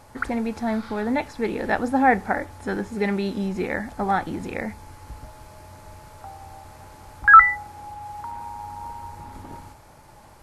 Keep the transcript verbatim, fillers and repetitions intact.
it's going to be time for the next video. That was the hard part, so this is going to be easier, a lot easier.